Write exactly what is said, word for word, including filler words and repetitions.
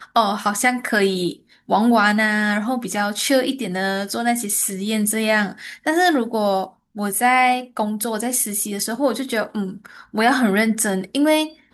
哦，好像可以玩玩啊，然后比较 chill 一点的做那些实验这样。但是如果我在工作、在实习的时候，我就觉得，嗯，我要很认真，因为